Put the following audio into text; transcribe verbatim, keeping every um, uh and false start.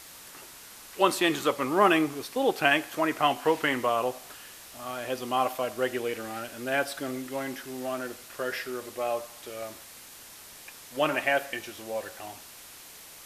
Once the engine's up and running, this little tank, twenty pound propane bottle, uh, has a modified regulator on it, and that's going, going to run at a pressure of about uh, one and a half inches of water column.